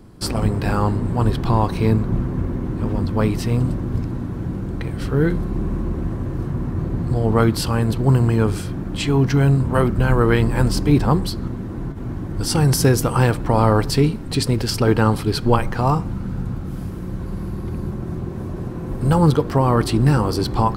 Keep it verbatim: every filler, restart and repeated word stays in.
Slowing down. One is parking. The other one's waiting. Get through. More road signs warning me of children, road narrowing and speed humps. The sign says that I have priority. Just need to slow down for this white car. No one's got priority now as this park